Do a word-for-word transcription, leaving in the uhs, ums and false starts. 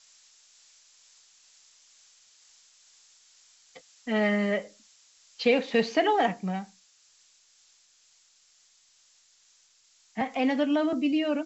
Ee, şey sözsel olarak mı? Ha, Another Love'ı biliyorum.